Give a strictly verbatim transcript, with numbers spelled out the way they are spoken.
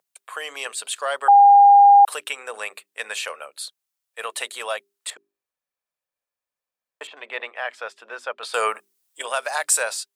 premium subscriber, clicking the link in the show notes. It'll take you like two. In addition to getting access to this episode, you'll have access